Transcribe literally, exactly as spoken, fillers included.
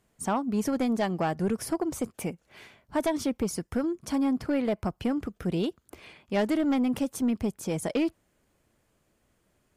그래서 미소된장과 누룩소금 세트, 화장실 필수품 천연 토일렛 퍼퓸 푸풀이, 여드름에는 캐치미 패치에서 일